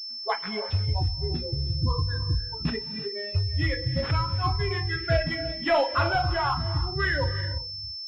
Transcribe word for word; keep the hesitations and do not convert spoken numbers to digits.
Right here on Radio Purpose on Nick Nigga, man. Yeah, and I don't mean it, man. Yo, I love y'all, for real.